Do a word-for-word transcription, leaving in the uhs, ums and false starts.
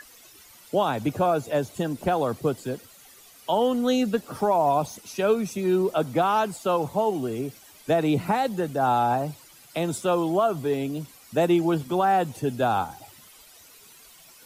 Why? Because, as Tim Keller puts it, only the cross shows you a God so holy that he had to die, and so loving that he was glad to die.